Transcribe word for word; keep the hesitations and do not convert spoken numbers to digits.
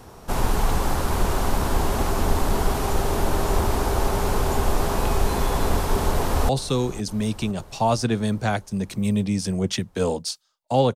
Also is making a positive impact in the communities in which it builds, all